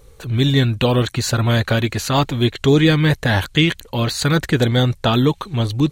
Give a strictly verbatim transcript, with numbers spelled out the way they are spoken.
million dollar की सरमायाकारी के साथ विक्टोरिया में तहकीक और सनत के दरमियान ताल्लुक मजबूत